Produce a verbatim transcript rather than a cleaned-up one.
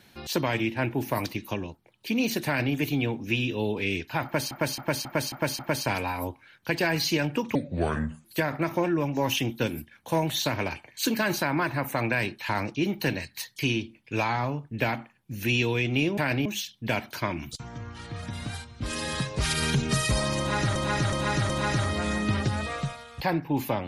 สบายดีท่านผู้ฟังที่เคารพที่นี่สถานีวิทยุ วี โอ เอ ภาคภาษาภาษาภาษาภาษาภาษาภาษาลาวกระจายเสียงทุกๆวันจากนครหลวงวอชิงตันของสหรัฐซึ่งท่านสามารถรับฟังได้ทางอินเทอร์เน็ตที่ ดับเบิลยู ดับเบิลยู ดับเบิลยู ดอท วี โอ เอ นิวส์ ดอท คอมท่านผู้ฟัง